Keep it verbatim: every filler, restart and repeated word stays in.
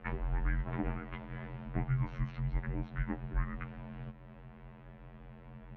don't remain filament, but these systems that was made of magnetic